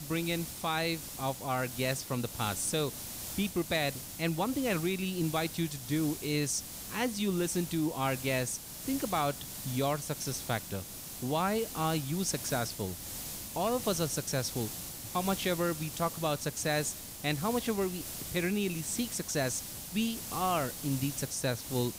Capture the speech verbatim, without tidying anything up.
bring in five of our guests from the past. So be prepared. And one thing I really invite you to do is, as you listen to our guests, think about your success factor. Why are you successful? All of us are successful. How much ever we talk about success and how much ever we perennially seek success, we are indeed successful